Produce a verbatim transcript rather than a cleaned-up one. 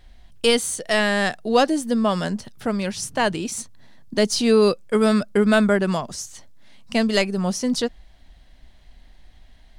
is uh, what is the moment from your studies that you rem- remember the most? Can be like the most interesting.